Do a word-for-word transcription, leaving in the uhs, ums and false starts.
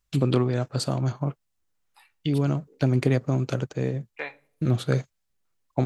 cuando lo hubiera pasado mejor. Y bueno, también quería preguntarte, ¿Qué? no sé,